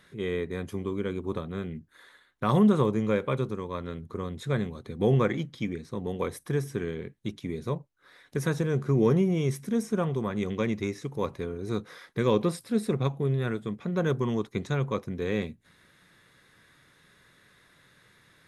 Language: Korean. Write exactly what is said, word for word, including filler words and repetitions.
대한 중독이라기보다는 나 혼자서 어딘가에 빠져들어가는 그런 시간인 것 같아요. 뭔가를 잊기 위해서, 뭔가의 스트레스를 잊기 위해서. 근데 사실은 그 원인이 스트레스랑도 많이 연관이 돼 있을 것 같아요. 그래서 내가 어떤 스트레스를 받고 있느냐를 좀 판단해 보는 것도 괜찮을 것 같은데,